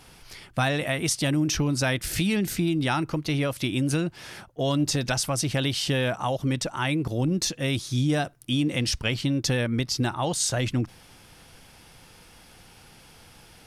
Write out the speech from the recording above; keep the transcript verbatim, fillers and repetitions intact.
Weil er ist ja nun schon seit vielen, vielen Jahren, kommt er hier auf die Insel und das war sicherlich auch mit ein Grund, hier ihn entsprechend mit einer Auszeichnung